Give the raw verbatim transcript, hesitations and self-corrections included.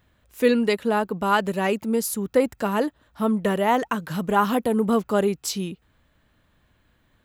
Film देखलाक बाद रातिमे सुतैत काल हम डरायल आ घबराहट अनुभव करैत छी।